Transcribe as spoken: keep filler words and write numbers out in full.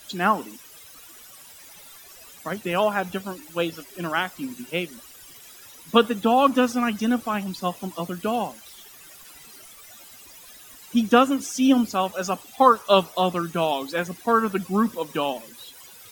personality. Right? They all have different ways of interacting and behaving. But the dog doesn't identify himself from other dogs. He doesn't see himself as a part of other dogs, as a part of the group of dogs.